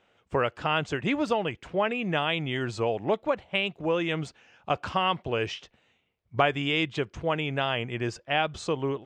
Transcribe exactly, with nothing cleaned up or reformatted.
for a concert. He was only twenty-nine years old. Look what Hank Williams accomplished by the age of twenty-nine. It is absolutely